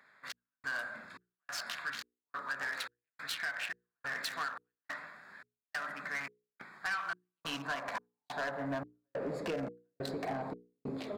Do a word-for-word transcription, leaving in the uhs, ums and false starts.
the request for support, whether it's for infrastructure, whether it's for equipment, that would be great. I don't know if you need like for every member, but it's getting a copy each.